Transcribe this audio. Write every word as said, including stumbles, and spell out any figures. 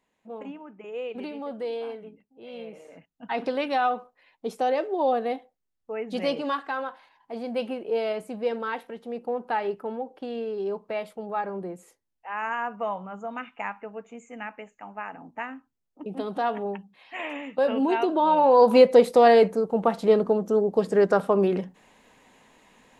Bom, Primo dele, gente, primo é tudo dele. família. Isso. É, Ai, que legal. A história é boa, né? A pois gente tem que é. marcar uma... A gente tem que eh, se ver mais para te me contar aí como que eu pesco um varão desse. Ah, bom, nós vamos marcar, porque eu vou te ensinar a pescar um varão, tá? Então tá bom. Foi Então tá muito bom bom. ouvir a tua história e tu compartilhando como tu construiu a tua família.